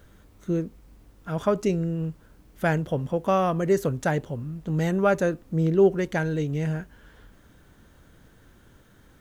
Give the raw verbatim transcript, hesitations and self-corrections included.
คือเอาเข้าจริงแฟนผมเขาก็ไม่ได้สนใจผมถึงแม้ว่าจะมีลูกด้วยกันอะไรอย่างเงี้ยฮะ